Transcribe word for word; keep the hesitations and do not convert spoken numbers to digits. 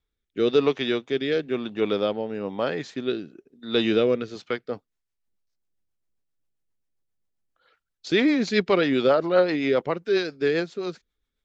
Yo de lo que yo quería, yo, le- yo le daba a mi mamá y sí le, le ayudaba en ese aspecto. Sí, sí, para ayudarla y aparte de eso,